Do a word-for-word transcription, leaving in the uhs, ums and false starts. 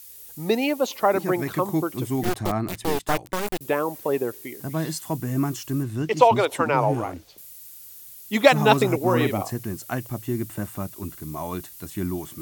Many of us try to bring comfort to so getan, als wäre ich taub. Downplay their fears. Dabei ist Frau Bellmanns Stimme wirklich It's all going to turn out all right. You got nothing to worry about. Zettel ins Altpapier gepfeffert und gemault, dass wir los müssen.